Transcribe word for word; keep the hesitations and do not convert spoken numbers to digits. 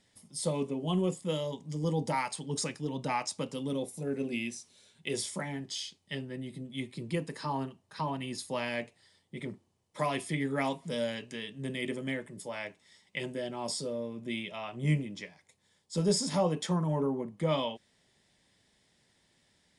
So the one with the the little dots, what looks like little dots, but the little fleur-de-lis is French, and then you can you can get the colon, colonies flag. You can probably figure out the, the, the Native American flag, and then also the um, Union Jack. So this is how the turn order would go.